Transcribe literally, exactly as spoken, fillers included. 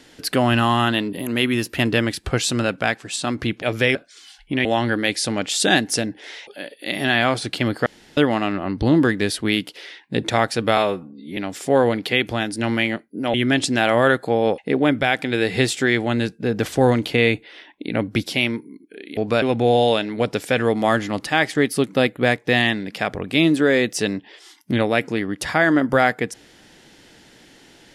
that's going on, and, and maybe this pandemic's pushed some of that back for some people. Avail, you know, no longer makes so much sense. And and I also came across another one on, on Bloomberg this week that talks about, you know, four oh one k plans. No, no, you mentioned that article. It went back into the history of when the, the, the four oh one k, you know, became available and what the federal marginal tax rates looked like back then, the capital gains rates, and, you know, likely retirement brackets.